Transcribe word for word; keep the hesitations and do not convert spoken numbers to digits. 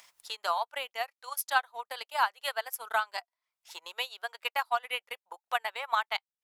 இந்த operator two star ஹோட்டலுக்கே அதிக விலை சொல்றாங்க. இனிமே இவங்க கிட்ட ஹாலிடே ட்ரிப் புக் பண்ணவே மாட்டேன்.